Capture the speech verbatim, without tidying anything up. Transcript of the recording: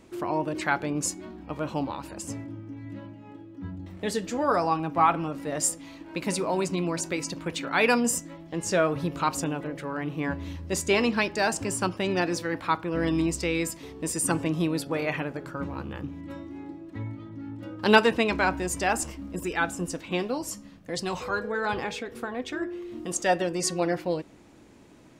for all the trappings of a home office. There's a drawer along the bottom of this because you always need more space to put your items, and so he pops another drawer in here. The standing height desk is something that is very popular in these days. This is something he was way ahead of the curve on then. Another thing about this desk is the absence of handles. There's no hardware on Esherick furniture. Instead, there are these wonderful